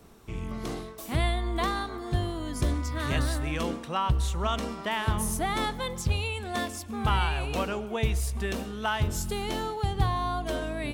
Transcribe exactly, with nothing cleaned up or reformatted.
And I'm losing time. Yes, the old clock's run down. Seventeen last spring. My, what a wasted life. Still